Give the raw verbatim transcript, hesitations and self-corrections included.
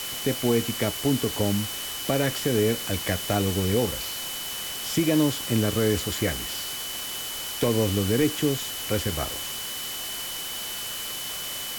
artepoética punto com para acceder al catálogo de obras. Síganos en las redes sociales. Todos los derechos reservados.